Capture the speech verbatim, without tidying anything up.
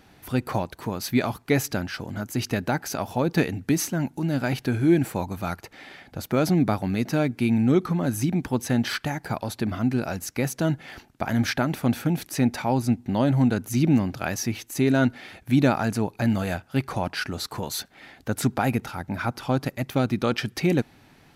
Rekordkurs. Wie auch gestern schon hat sich der DAX auch heute in bislang unerreichte Höhen vorgewagt. Das Börsenbarometer ging null Komma sieben Prozent stärker aus dem Handel als gestern. Bei einem Stand von fünfzehntausendneunhundertsiebenunddreißig Zählern wieder also ein neuer Rekordschlusskurs. Dazu beigetragen hat heute etwa die Deutsche Telekom.